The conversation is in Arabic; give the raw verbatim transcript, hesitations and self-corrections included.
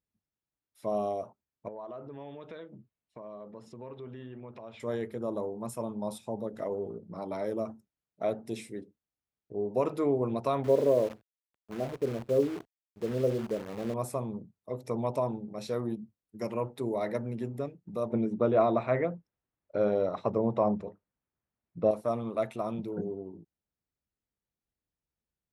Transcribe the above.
فهو على قد ما هو متعب، فبس برضه ليه متعة شوية كده لو مثلا مع أصحابك أو مع العيلة قاعد تشوي. وبرضه المطاعم بره من ناحية المشاوي جميلة جدا. يعني أنا مثلا أكتر مطعم مشاوي جربته وعجبني جدا، ده بالنسبة لي أعلى حاجة، آه، حضرموت عنتر. ده فعلا الأكل عنده